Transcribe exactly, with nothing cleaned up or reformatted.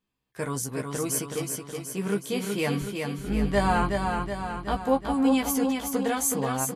Розовые трусики и в руке фен. Да, а попа у меня все-таки подросла.